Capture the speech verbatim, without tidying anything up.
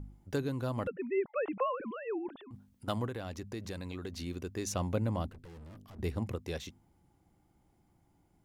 സിദ്ധഗംഗാ മഠത്തിന്റെ പരിപാവനമായ ഊർജ്ജം നമ്മുടെ രാജ്യത്തെ ജനങ്ങളുടെ ജീവിതത്തെ സമ്പന്നമാക്കട്ടെയെന്ന് അദ്ദേഹം പ്രത്യാശിച്ചു.